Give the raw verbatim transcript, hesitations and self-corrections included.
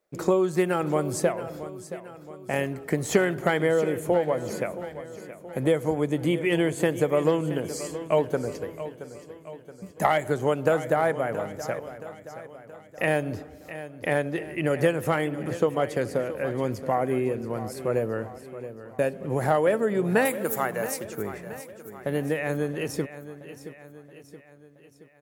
closed in on oneself and concerned primarily for oneself, and therefore with a deep inner sense of aloneness, ultimately. Die, because one does die by oneself. And, and you know, identifying so much as, a, as one's body and one's whatever, that however you magnify that situation, and then, and then it's a,